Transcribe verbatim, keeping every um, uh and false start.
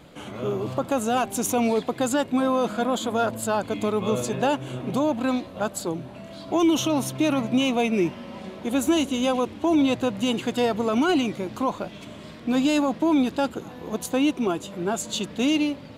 показаться самой, показать моего хорошего отца, который был всегда добрым отцом. Он ушел с первых дней войны. И вы знаете, я вот помню этот день, хотя я была маленькая, кроха, но я его помню так, вот стоит мать, нас четыре